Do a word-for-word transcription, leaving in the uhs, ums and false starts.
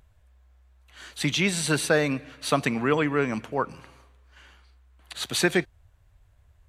See, Jesus is saying something really, really important. Specific